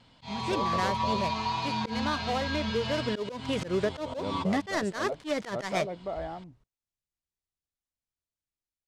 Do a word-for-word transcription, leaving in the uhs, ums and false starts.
मुझे नाराजगी है कि सिनेमा हॉल में बुजुर्ग लोगों की जरूरतों को नजरअंदाज किया जाता है।